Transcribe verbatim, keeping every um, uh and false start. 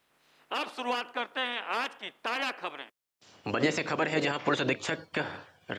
अब शुरुआत करते हैं आज की ताजा खबरें। बजे से खबर है जहां पुलिस अधीक्षक